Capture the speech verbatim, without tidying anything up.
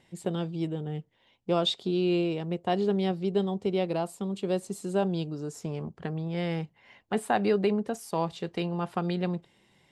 na vida, né? Eu acho que a metade da minha vida não teria graça se eu não tivesse esses amigos, assim, para mim é. Mas sabe, eu dei muita sorte, eu tenho uma família muito